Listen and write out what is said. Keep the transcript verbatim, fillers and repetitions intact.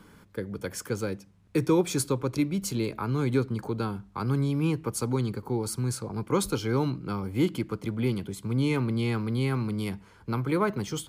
как бы так сказать, это общество потребителей, оно идет никуда, оно не имеет под собой никакого смысла. Мы просто живем в веке потребления, то есть мне, мне, мне, мне. Нам плевать на чувства